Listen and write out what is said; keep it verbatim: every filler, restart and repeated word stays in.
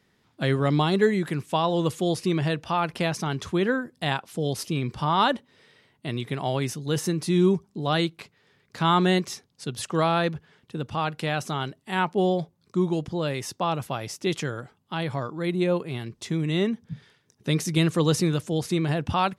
A reminder, you can follow the Full Steam Ahead podcast on Twitter at Full Steam Pod, and you can always listen to, like, comment, subscribe to the podcast on Apple, Google Play, Spotify, Stitcher, iHeartRadio, and TuneIn. Thanks again for listening to the Full Steam Ahead podcast.